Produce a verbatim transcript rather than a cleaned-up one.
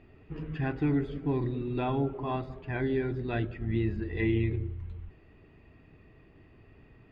Charters for low-cost carriers like Wizz Air.